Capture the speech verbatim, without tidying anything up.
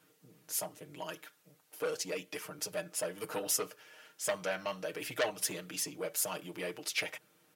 something like thirty-eight different events over the course of Sunday and Monday. But if you go on the T M B C website, you'll be able to check